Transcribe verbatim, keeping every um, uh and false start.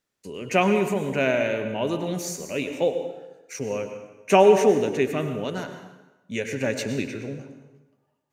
张玉凤在毛泽东死了以后所遭受的这番磨难，也是在情理之中的。